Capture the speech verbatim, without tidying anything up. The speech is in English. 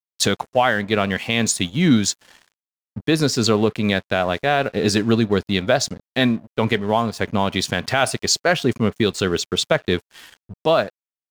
to acquire and get on your hands to use, businesses are looking at that like, ah, is it really worth the investment? And don't get me wrong, the technology is fantastic, especially from a field service perspective. But